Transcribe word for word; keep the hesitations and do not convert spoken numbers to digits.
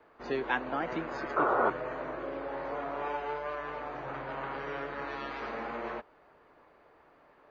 two and nineteen sixty-three.